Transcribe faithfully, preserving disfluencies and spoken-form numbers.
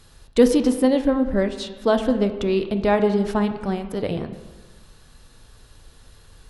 Josie descended from her perch, flushed with victory, and darted a defiant glance at Anne.